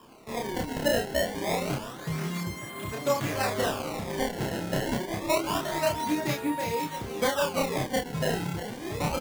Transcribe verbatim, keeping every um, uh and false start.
Don't be like that. I'm going to let you make you made.